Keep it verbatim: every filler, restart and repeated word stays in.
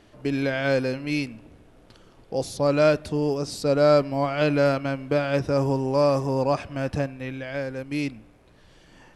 بالعالمين، والصلاة والسلام على من بعثه الله رحمة للعالمين